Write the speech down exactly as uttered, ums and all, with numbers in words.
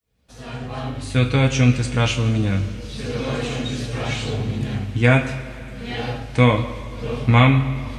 Все то, о чем ты спрашивал меня. Яд, то, мам,